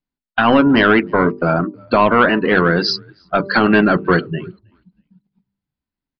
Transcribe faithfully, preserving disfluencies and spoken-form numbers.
Alan married Bertha, daughter and heiress of Conan of Brittany.